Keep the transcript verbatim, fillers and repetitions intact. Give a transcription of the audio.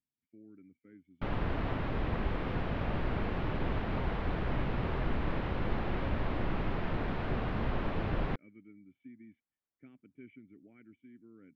forward in the phases. Other than to see these competitions at wide receiver, at